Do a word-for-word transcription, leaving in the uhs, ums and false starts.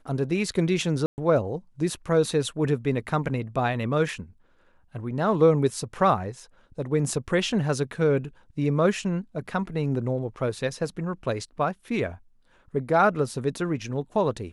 Under these conditions as well, this process would have been accompanied by an emotion, and we now learn with surprise that when suppression has occurred, the emotion accompanying the normal process has been replaced by fear, regardless of its original quality.